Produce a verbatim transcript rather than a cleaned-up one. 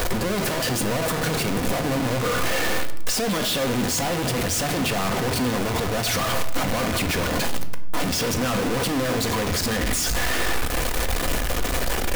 Billy felt his love for cooking bubbling over, so much so that he decided to take a second job working in a local restaurant, a barbecue joint. He says now that working there was a great experience.